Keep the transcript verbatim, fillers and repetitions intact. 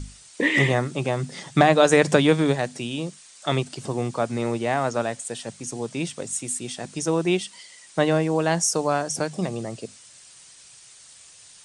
Igen, igen. Meg azért a jövő heti, amit ki fogunk adni, ugye, az Alexes epizód is, vagy Sissi-s epizód is nagyon jó lesz, szóval, szóval tényleg mindenképp